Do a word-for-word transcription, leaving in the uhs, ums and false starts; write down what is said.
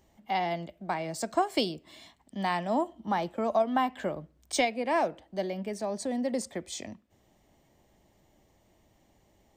and buy us a coffee. Nano, micro or macro. Check it out. The link is also in the description.